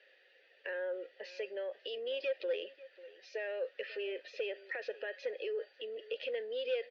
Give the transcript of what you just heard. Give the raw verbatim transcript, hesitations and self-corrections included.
um, a signal immediately. So if we say press a button, it, it can immediately